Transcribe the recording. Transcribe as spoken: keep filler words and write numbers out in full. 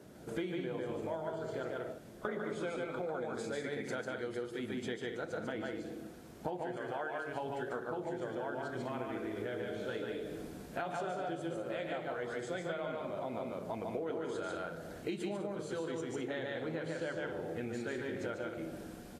feed mills, farmers have got a pretty percent of corn in the state of Kentucky goes feeding chickens. That's amazing. Poultry is our largest poultry, or poultry is our largest commodity that we have in the state. Outside of just egg operations, think about on the, on the, on the boiler side. Each one of the facilities that we have, we have several in the state of Kentucky.